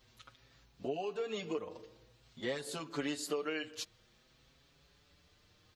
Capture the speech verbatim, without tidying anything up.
모든 입으로 예수 그리스도를